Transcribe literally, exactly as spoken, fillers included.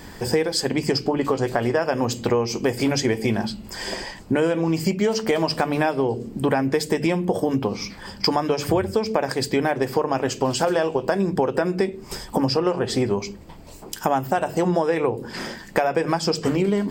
ofrecer servicios públicos de calidad a nuestros vecinos y vecinas. Nueve municipios que hemos caminado durante este tiempo juntos, sumando esfuerzos para gestionar de forma responsable algo tan importante como son los residuos. Avanzar hacia un modelo cada vez más sostenible